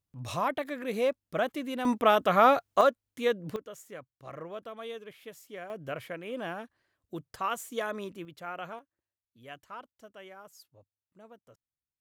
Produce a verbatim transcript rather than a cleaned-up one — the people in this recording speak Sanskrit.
भाटकगृहे प्रतिदिनं प्रातः अत्यद्भुतस्य पर्वतमयदृश्यस्य दर्शनेन उत्थास्यामीति विचारः यथार्थतया स्वप्नवत् अस्ति।